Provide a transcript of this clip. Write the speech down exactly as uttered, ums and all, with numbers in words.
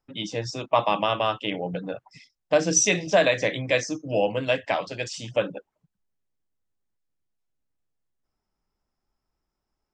以前是爸爸妈妈给我们的，但是现在来讲，应该是我们来搞这个气氛的。